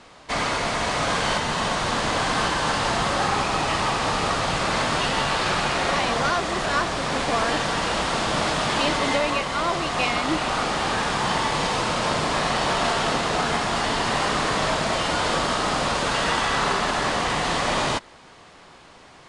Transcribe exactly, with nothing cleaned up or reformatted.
love this obstacle course. He's been doing it all weekend.